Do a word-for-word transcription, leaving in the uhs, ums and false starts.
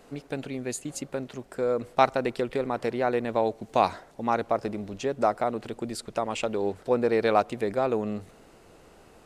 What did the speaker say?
Mic pentru investiții, pentru că partea de cheltuieli materiale ne va ocupa o mare parte din buget. Dacă anul trecut discutam așa de o pondere relativ egală, un